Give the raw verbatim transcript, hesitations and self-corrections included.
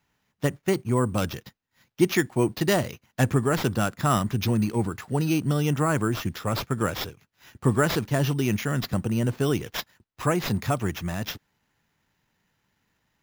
that fit your budget. Get your quote today at Progressive dot com to join the over twenty-eight million drivers who trust Progressive. Progressive Casualty Insurance Company and Affiliates. Price and coverage match.